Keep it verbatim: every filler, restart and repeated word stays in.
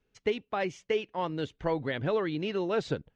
state by state on this program. Hillary, you need to listen.